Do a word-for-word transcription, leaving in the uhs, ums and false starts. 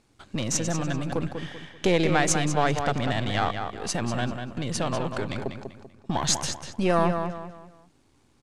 Niin se semmoinen niin kuin kielimäisiin vaihtaminen ja semmoinen, niin se on ollut kyllä niin kuin must. Joo.